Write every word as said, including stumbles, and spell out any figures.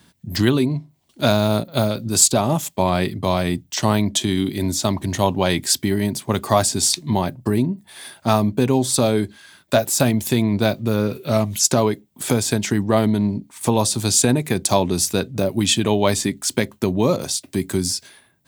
drilling uh, uh, the staff by by trying to, in some controlled way, experience what a crisis might bring, um, but also that same thing that the um, Stoic first century Roman philosopher Seneca told us, that that we should always expect the worst, because